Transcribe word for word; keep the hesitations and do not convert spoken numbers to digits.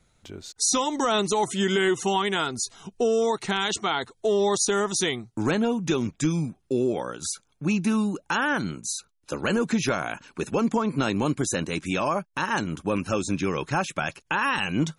Just some brands offer you low finance, or cashback, or servicing. Renault don't do ors. We do ands. The Renault Kadjar with one point nine one percent A P R and one thousand euro cashback and